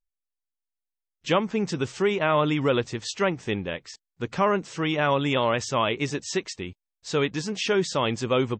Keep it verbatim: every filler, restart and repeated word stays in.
Jumping to the three-hourly relative strength index, the current three-hourly R S I is at sixty, so it doesn't show signs of overbought